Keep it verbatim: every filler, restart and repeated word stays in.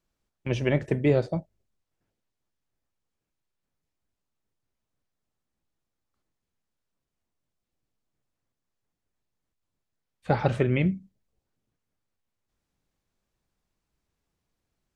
مش بنكتب بيها صح؟ فيها حرف الميم.